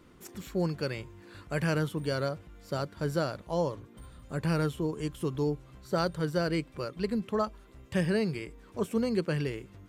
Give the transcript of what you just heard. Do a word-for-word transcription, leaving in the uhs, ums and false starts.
phone करें अठारह सौ ग्यारह सात हज़ार और अठारह सौ एक सौ दो सात हज़ार एक पर, लेकिन थोड़ा ठहरेंगे और सुनेंगे पहले